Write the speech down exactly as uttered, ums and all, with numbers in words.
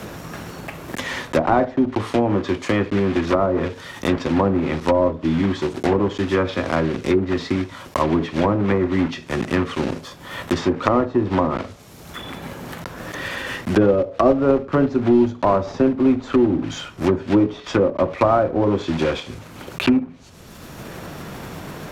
The actual performance of transmuting desire into money involves the use of autosuggestion as an agency by which one may reach an influence the subconscious mind. The other principles are simply tools with which to apply autosuggestion. Keep